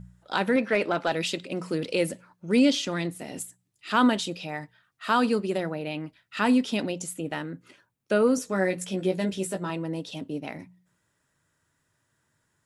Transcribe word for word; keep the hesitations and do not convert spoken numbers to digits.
Every great love letter should include is reassurances, how much you care, how you'll be there waiting, how you can't wait to see them. Those words can give them peace of mind when they can't be there.